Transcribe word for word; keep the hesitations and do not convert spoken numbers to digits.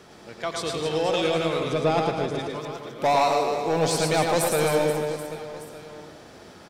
Kako su odgovorili ono zadatak? Pa ono što sam ja postavio